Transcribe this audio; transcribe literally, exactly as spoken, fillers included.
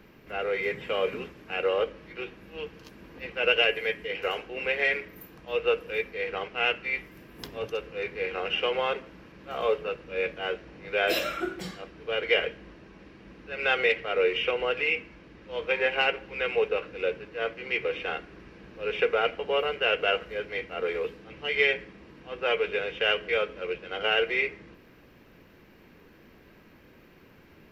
برای چالوس هرات دیروز تو محور قدیم تهران بومهن، آزادگاه تهران پردیس، آزادگاه تهران شمال و آزادگاه قزوین رد رفت و برگشت. ضمن محورهای شمالی فاقد هر گونه مداخلات جوی می باشند. بارش برف و باران در برخی از محورهای استانهای آذربایجان شرقی، آذربایجان غربی